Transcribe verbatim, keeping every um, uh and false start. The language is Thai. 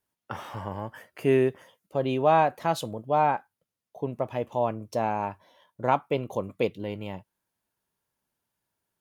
อ๋อคือพอดีว่าถ้าสมมุติว่าคุณประไภพรจะรับเป็นขนเป็ดเลยเนี่ย